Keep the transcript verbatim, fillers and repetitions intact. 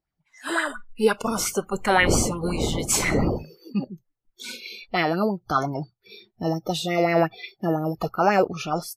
Я просто пытаюсь выжить. Мама, мама, мама, мама, это же мама, мама, такая ужасная.